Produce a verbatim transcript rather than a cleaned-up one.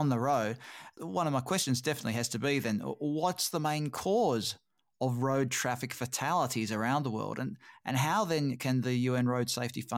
on the road. One of my questions definitely has to be then, what's the main cause of road traffic fatalities around the world, and, and how then can the U N Road Safety Fund